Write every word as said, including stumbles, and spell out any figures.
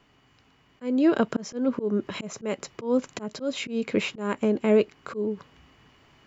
I knew a person who has met both Dato Sri Krishna and Eric Khoo